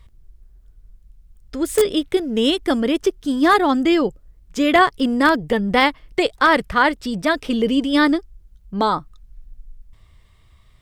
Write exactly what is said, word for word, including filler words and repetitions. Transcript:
तुस इक नेहे कमरे च कि'यां रौंह्दे ओ जेह्ड़ा इन्ना गंदा ऐ ते हर थाह्र चीजां खिल्लरी दियां न? मां